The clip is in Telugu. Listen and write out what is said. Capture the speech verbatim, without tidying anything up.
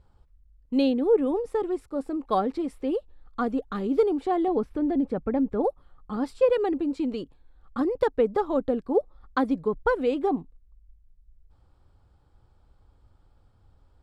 నేను రూమ్ సర్వీస్ కోసం కాల్ చేస్తే, అది ఐదు నిమిషాల్లో వస్తుందని చెప్పడంతో ఆశ్చర్యమనిపించింది. అంత పెద్ద హోటల్కు అది గొప్ప వేగం!